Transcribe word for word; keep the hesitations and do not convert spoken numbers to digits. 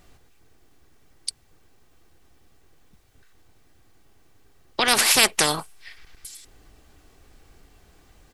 Un objeto.